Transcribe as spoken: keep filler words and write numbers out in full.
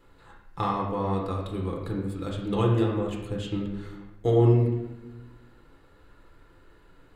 Aber darüber können wir vielleicht im neuen Jahr mal sprechen. Und